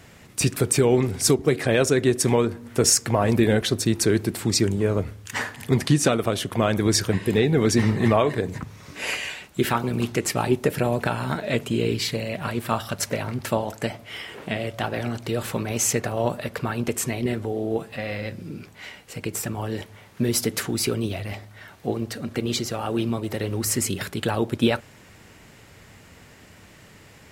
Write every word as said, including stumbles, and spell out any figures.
Die Situation so prekär, sage ich jetzt einmal, dass Gemeinden in nächster Zeit sollten fusionieren. Und gibt es allenfalls schon Gemeinden, die sich benennen können, die sie im, im Auge haben? Ich fange mit der zweiten Frage an. Die ist äh, einfacher zu beantworten. Äh, da wäre natürlich vermessen, da eine Gemeinde zu nennen, die, äh, sage jetzt einmal, müsste fusionieren. Und, und dann ist es ja auch immer wieder eine Aussensicht. Ich glaube, die